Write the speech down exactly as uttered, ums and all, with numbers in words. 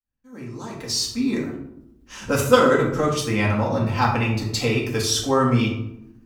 very like a spear. The third approached the animal, and happening to take the squirmy